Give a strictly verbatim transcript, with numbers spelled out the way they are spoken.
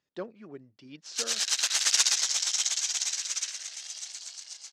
Don't you indeed, sir?